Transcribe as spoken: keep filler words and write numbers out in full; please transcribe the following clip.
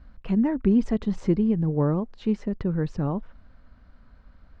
"Can there be such a city in the world?" she said to herself.